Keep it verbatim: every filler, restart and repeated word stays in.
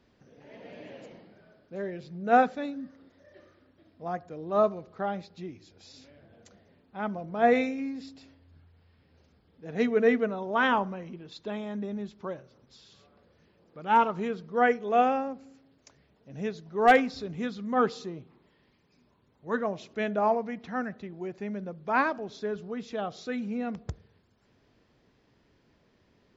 There is nothing like the love of Christ Jesus. I'm amazed that He would even allow me to stand in His presence. But out of His great love and His grace and His mercy, we're going to spend all of eternity with Him. And the Bible says we shall see Him